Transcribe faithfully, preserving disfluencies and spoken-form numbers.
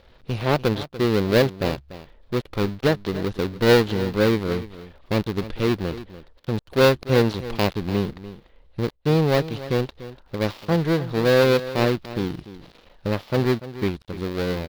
He happened to see in Wentworth, which projected with a bulging bravery onto the pavement, some square tins of potted meat, and it seemed like a hint of a hundred hilarious high teas and a hundred treats of the rare.